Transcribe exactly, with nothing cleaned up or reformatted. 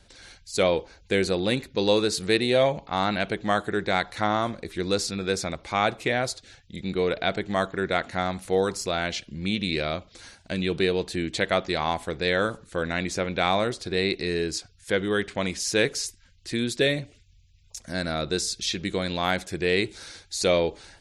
So there's a link below this video on epic marketer dot com. If you're listening to this on a podcast, you can go to epic marketer dot com forward slash media, and you'll be able to check out the offer there for ninety-seven dollars. Today is February twenty-sixth, Tuesday, and uh, this should be going live today. So